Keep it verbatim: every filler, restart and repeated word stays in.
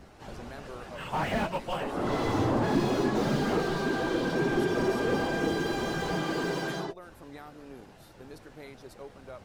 as a member of... I have a plan. Learned from Yahoo News that Mister Page has opened up